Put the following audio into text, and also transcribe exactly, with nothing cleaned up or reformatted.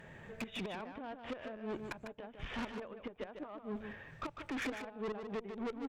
geschwärmt hat. Ähm, aber das haben wir uns jetzt erstmal auf den Kopf geschlagen, solange wir den Hunden